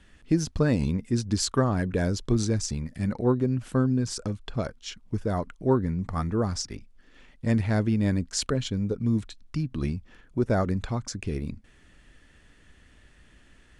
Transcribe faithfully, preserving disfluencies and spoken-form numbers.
His playing is described as possessing an organ firmness of touch without organ ponderosity, and having an expression that moved deeply without intoxicating.